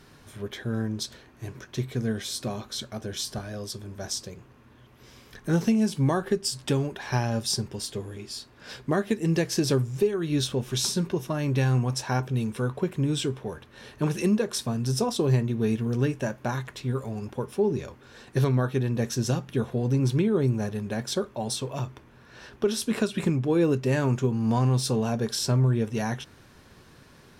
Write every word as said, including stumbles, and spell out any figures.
of returns in particular stocks or other styles of investing. And the thing is, markets don't have simple stories. Market indexes are very useful for simplifying down what's happening for a quick news report. And with index funds, it's also a handy way to relate that back to your own portfolio. If a market index is up, your holdings mirroring that index are also up. But just because we can boil it down to a monosyllabic summary of the action